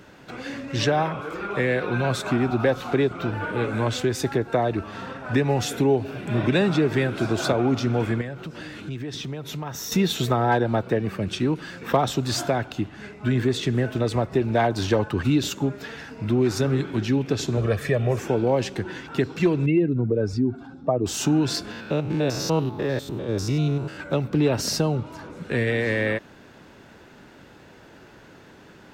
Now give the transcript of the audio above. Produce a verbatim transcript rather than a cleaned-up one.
Já é, o nosso querido Beto Preto, é, nosso ex-secretário, demonstrou no grande evento do Saúde em Movimento investimentos maciços na área materno-infantil. Faço o destaque do investimento nas maternidades de alto risco, do exame de ultrassonografia morfológica, que é pioneiro no Brasil para o SUS, ampliação, ampliação é,